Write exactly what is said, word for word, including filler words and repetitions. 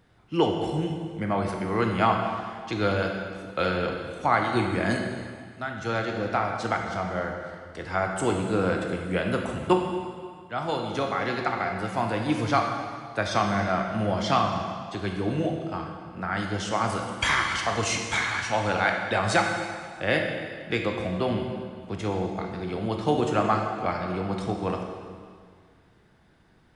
镂空，明白我意思？比如说你要这个呃画一个圆，那你就在这个大纸板子上边给它做一个这个圆的孔洞，然后你就把这个大板子放在衣服上，在上面呢抹上这个油墨啊，拿一个刷子啪刷过去，啪刷回来两下，哎，那个孔洞不就把那个油墨透过去了吗？对吧？那个油墨透过了。